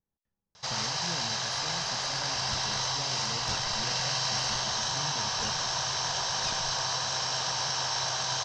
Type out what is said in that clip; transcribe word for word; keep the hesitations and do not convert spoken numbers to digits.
Valaquia en ocasiones usaba la topología de bloques abiertos en sustitución del topo.